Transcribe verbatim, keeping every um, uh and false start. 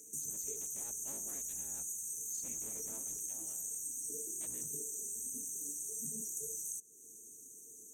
which is handicap over eight and a half, San Diego and L A. And then